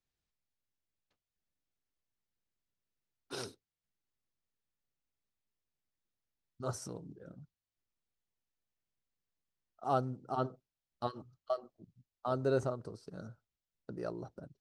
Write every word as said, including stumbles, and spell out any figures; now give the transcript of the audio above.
Nasıl oluyor? An, an, an, an, Andre Santos ya. Hadi Allah ben.